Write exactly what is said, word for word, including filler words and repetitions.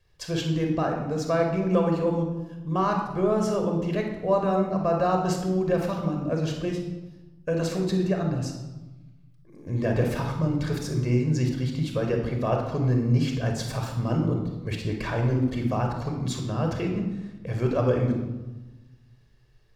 zwischen den beiden. Das war, ging, glaube ich, um Markt, Börse und Direktordern, aber da bist du der Fachmann. Also sprich, das funktioniert ja anders. Ja, der Fachmann trifft es in der Hinsicht richtig, weil der Privatkunde nicht als Fachmann, und ich möchte hier keinem Privatkunden zu nahe treten, er wird aber im